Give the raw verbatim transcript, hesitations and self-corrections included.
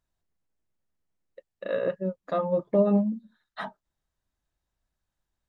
Eh, kamu pun